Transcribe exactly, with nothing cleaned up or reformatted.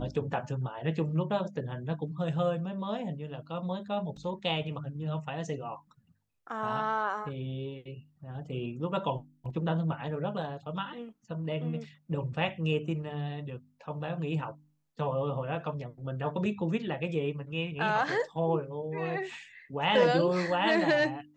ở trung tâm thương mại. Nói chung lúc đó tình hình nó cũng hơi hơi mới mới, hình như là có mới có một số ca nhưng mà hình như không phải ở Sài Gòn. Đó À. thì đó, thì lúc đó còn trung tâm thương mại rồi rất là thoải mái, Ừ. xong đang Ừ. đùng phát nghe tin ờ, được thông báo nghỉ học. Trời ơi hồi đó công nhận mình đâu có biết Covid là cái gì, mình nghe nghỉ học Ờ. là thôi ôi quá là Sướng. vui, quá là